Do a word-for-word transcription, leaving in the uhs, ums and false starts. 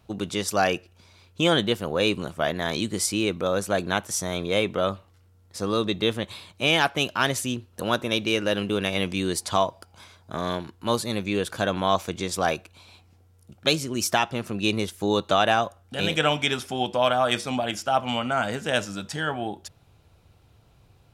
but just like he on a different wavelength right now. You can see it, bro. It's like not the same Ye, bro. It's a little bit different. And I think honestly, the one thing they did let him do in that interview is talk. Um, most interviewers cut him off for just like basically stop him from getting his full thought out. That and, nigga don't get his full thought out if somebody stop him or not. His ass is a terrible.